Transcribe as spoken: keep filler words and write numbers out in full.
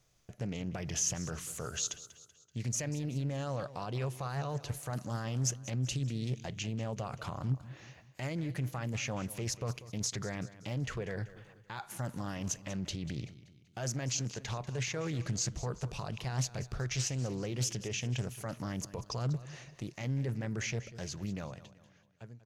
them in by December first. You can send me an email or audio file to frontlines m t b at gmail dot com, and you can find the show on Facebook, Instagram, and Twitter at frontlines m t b. As mentioned at the top of the show, you can support the podcast by purchasing the latest addition to the Frontlines Book Club, The End of Membership as We Know It.